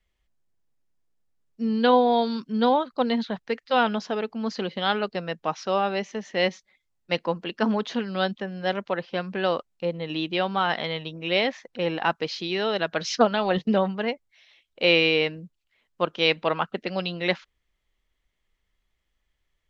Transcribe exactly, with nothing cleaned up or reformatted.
No, no con es- respecto a no saber cómo solucionar lo que me pasó a veces es, me complica mucho el no entender, por ejemplo, en el idioma, en el inglés, el apellido de la persona o el nombre, eh, porque por más que tengo un inglés